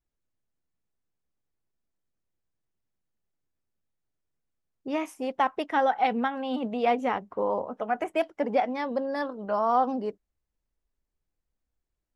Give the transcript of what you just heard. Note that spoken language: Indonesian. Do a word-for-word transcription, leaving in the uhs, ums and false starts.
Iya sih, tapi kalau emang nih dia jago, otomatis dia pekerjaannya bener dong, gitu.